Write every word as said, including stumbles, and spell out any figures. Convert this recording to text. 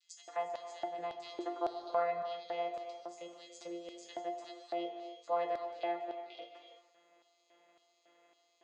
Seven identical or nearly identical sequence to be used as a template for the healthcare remake.